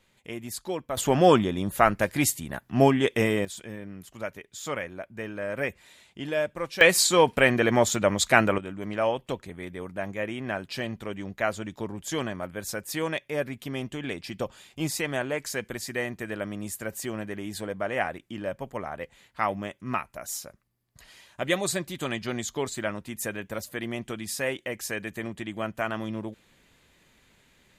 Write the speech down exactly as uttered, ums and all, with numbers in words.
e discolpa sua moglie, l'infanta Cristina, moglie, eh, eh, scusate, sorella del re. Il processo prende le mosse da uno scandalo del duemilaotto che vede Urdangarin al centro di un caso di corruzione, malversazione e arricchimento illecito insieme all'ex presidente dell'amministrazione delle Isole Baleari, il popolare Jaume Matas. Abbiamo sentito nei giorni scorsi la notizia del trasferimento di sei ex detenuti di Guantanamo in Uruguay.